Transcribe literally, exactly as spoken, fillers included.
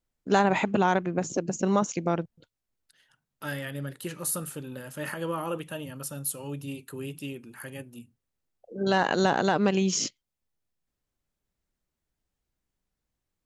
لا انا بحب العربي، بس بس المصري برضه. آه يعني مالكيش اصلا في ال... في اي حاجه بقى عربي تانية، مثلا سعودي كويتي الحاجات دي؟ لا لا لا ماليش.